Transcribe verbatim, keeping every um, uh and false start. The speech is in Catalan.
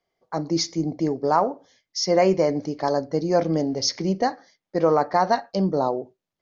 amb distintiu blau serà idèntica a l'anteriorment descrita però lacada en blau.